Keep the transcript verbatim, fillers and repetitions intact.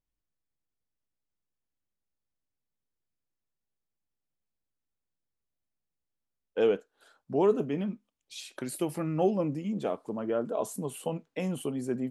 Evet. Bu arada benim ş Christopher Nolan deyince aklıma geldi. Aslında son en son izlediğim